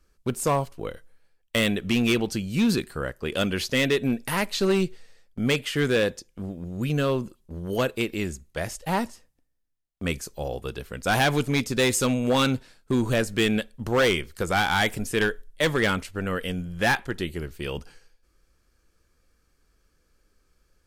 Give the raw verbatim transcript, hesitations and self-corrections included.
with software and being able to use it correctly, understand it, and actually make sure that we know what it is best at makes all the difference. I have with me today someone who has been brave, because I, I consider every entrepreneur in that particular field